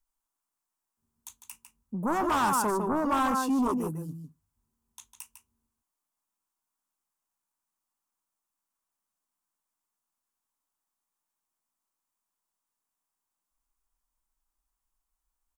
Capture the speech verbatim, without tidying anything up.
Goma sau goma shi ne ɗari.